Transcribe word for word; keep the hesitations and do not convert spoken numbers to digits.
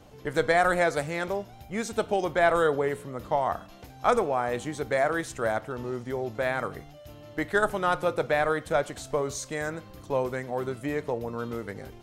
If the battery has a handle, use it to pull the battery away from the car. Otherwise, use a battery strap to remove the old battery. Be careful not to let the battery touch exposed skin, clothing, or the vehicle when removing it.